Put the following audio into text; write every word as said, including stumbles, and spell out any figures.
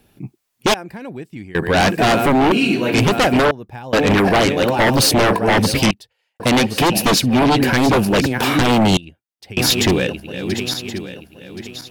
Yeah, I'm kind of with you here, Brad. Uh, for me, like you hit that middle of the palate, and you're right. Like all the smoke, all the peat, and it gives this really kind of like piney taste to it.